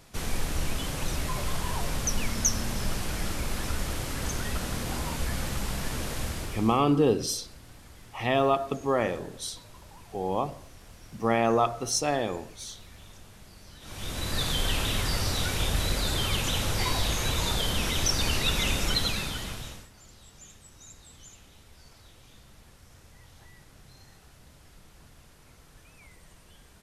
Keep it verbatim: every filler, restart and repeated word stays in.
Commanders, hail up the brails, or brail up the sails.